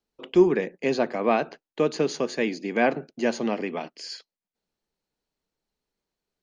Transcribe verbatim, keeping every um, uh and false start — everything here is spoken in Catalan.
L'octubre és acabat, tots els ocells d'hivern ja són arribats.